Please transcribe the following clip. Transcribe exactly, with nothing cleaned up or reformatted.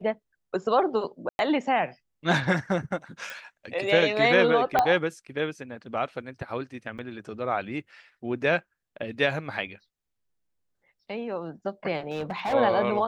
بس برضه قال لي سعر كفايه يعني كفايه كفايه بس كفايه بس ان تبقى عارفه ان انت حاولتي تعملي اللي تقدري عليه، وده ده اهم حاجه. ايوه بالظبط، يعني بحاول على قد ما